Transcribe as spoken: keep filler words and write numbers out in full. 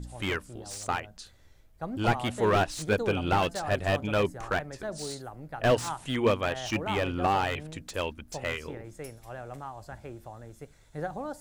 fearful sight. Lucky for us that the Louts had had no practice, else few of us should be alive to tell the tale.